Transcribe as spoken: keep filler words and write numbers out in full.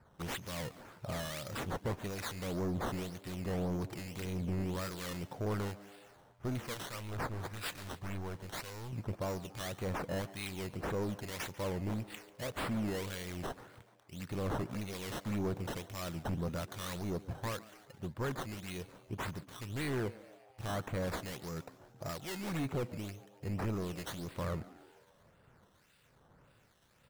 It's about uh, some speculation about where we see everything going with In-Game being right around the corner. For any first-time listeners, this is The Working Soul. You can follow the podcast at The Working Soul. You can also follow me at C E O Hayes. And you can also email us The Working Soul Pod at gmail dot com. We are part of the Breaks Media, which is the premier podcast network, uh, we're a media company in general that you will find